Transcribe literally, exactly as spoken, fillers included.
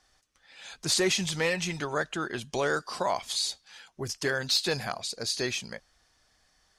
The station's managing director is Blair Crofts, with Darren Stenhouse as station manager.